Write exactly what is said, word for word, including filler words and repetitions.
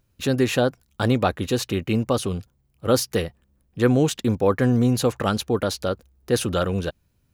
बाकीच्या देशांत आनी बाकीच्या स्टेटींनपासून रस्ते, जे most important means of transport आसतात, ते सुदारूंक जाय.